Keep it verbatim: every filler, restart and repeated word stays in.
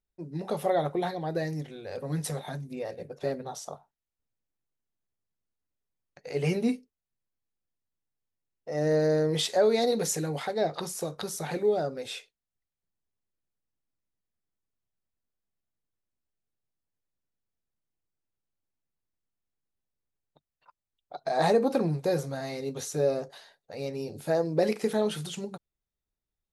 ممكن اتفرج على كل حاجه ما عدا يعني الرومانسي والحاجات دي، يعني بتضايق منها الصراحه. الهندي. آه مش قوي يعني، بس لو حاجه قصه قصه حلوه ماشي. هاري بوتر ممتاز، ما يعني بس آه، يعني فاهم، بقالي كتير فعلا ما شفتوش. ممكن